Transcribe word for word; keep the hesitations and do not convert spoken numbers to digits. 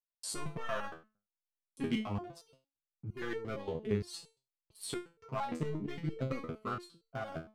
So far, to be honest, very little is surprising maybe about the first uh,